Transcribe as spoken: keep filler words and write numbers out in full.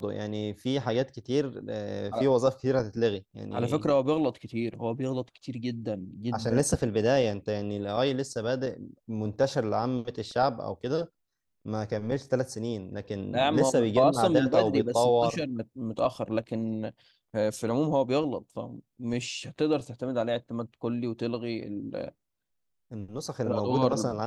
يعني في حاجات كتير، آه، في على وظائف كتير هتتلغي على يعني. فكرة هو بيغلط كتير، هو بيغلط كتير جدا عشان جدا. لسه في البداية، انت يعني الاي لسه بادئ منتشر لعامة الشعب او كده، ما كملش ثلاث سنين، لكن نعم، هو لسه هو بيجمع اصلا من داتا بدري بس وبيتطور. انتشر مت- متاخر، لكن آه، في العموم هو بيغلط، فمش هتقدر تعتمد عليه اعتماد كلي وتلغي ال- النسخ الموجودة الادوار. مثلا